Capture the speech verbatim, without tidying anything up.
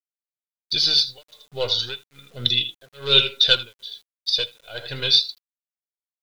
This is what was written on the emerald tablet, said the alchemist.